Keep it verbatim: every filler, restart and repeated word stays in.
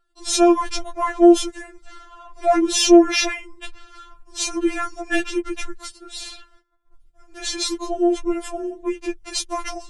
So I took my horse again, but I was sore ashamed, and so began the medley betwixt us. And this is the cause wherefore we did this battle.